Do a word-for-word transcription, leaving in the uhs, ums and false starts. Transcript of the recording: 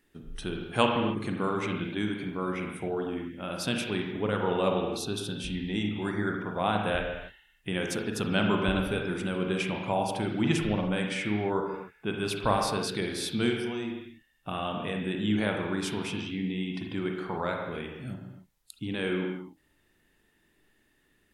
to help you with the conversion, to do the conversion for you. Uh, essentially, whatever level of assistance you need, we're here to provide that. You know, it's a, it's a member benefit. There's no additional cost to it. We just want to make sure that this process goes smoothly um, and that you have the resources you need to do it correctly. Yeah. You know,